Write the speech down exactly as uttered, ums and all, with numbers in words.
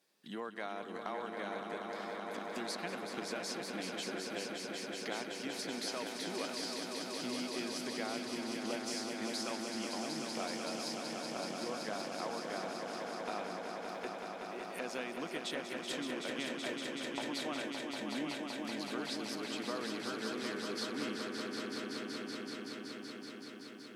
your God or our God, that there's kind of a possessive nature that God gives himself to us. He is the God who lets himself be owned by us. Uh, your God, our God. Uh, as I look at chapter two, again, I almost want to read these verses, which you've already heard earlier this week.